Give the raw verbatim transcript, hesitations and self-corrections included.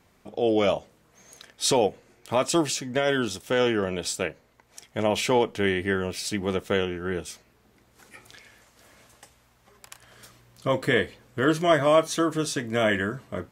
Oh well. So, hot surface igniter is a failure on this thing. And I'll show it to you here and see what the failure is. Okay, there's my hot surface igniter. I